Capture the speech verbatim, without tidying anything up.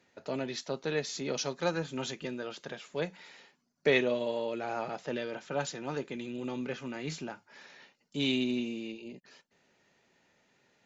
Platón, Aristóteles, sí, o Sócrates, no sé quién de los tres fue, pero la célebre frase, ¿no? De que ningún hombre es una isla. Y